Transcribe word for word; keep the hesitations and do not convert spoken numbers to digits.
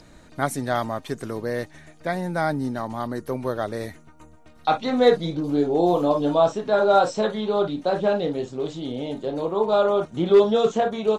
နားဆင်ကြရမှာဖြစ်တယ်လို့ပဲတိုင်းရင်းသားညီနောင်မဟာမိတ်သုံးဘက်ကလည်းအပြစ်မဲ့ပြည်သူတွေကိုနော်မြန်မာစစ်တပ်ကဆက်ပြီးတော့ဒီတပ်ဖြတ်နေမယ်ဆိုလို့ရှိရင်ကျွန်တော်တို့ကတော့ဒီလိုမျိုးဆက်ပြီးတော့